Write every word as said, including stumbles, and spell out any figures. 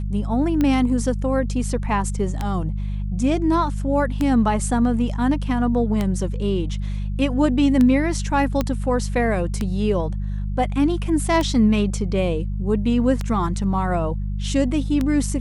the only man whose authority surpassed his own, did not thwart him by some of the unaccountable whims of age, it would be the merest trifle to force Pharaoh to yield. But any concession made today would be withdrawn tomorrow, should the Hebrews succeed